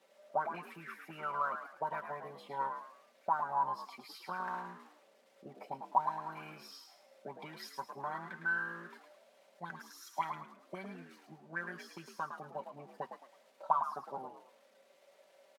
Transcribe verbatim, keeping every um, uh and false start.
Or if you feel like whatever it is your hormone is too strong, you can always reduce the blend mode. Once, and then you really see something that you could possibly